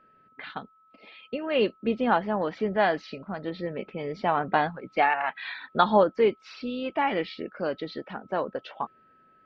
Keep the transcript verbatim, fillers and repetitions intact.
抗。因为毕竟好像我现在的情况就是每天下完班回家，然后最期待的时刻就是躺在我的床